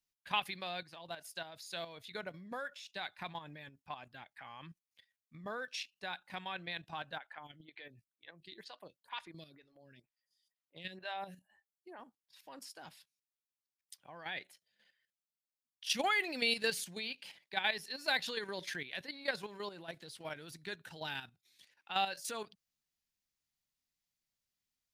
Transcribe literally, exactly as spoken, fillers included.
coffee mugs, all that stuff. So if you go to merch dot come on man pod dot com, merch dot come on man pod dot com, you can, you know, get yourself a coffee mug in the morning. And, uh, you know, it's fun stuff. All right. Joining me this week, guys, is actually a real treat. I think you guys will really like this one. It was a good collab. Uh, so